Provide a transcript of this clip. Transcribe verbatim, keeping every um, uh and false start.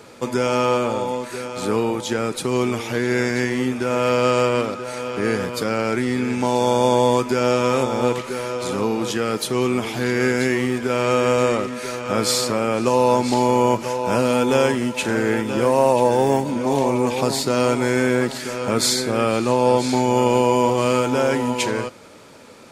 زوجة الحيدر بهترین مادر، زوجة الحيدر السلام عليك يا أم الحسن، السلام عليك.